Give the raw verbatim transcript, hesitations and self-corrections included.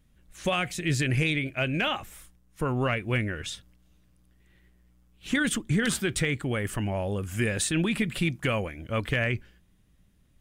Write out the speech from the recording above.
Fox isn't hating enough for right-wingers. Here's, here's the takeaway from all of this, and we could keep going, okay?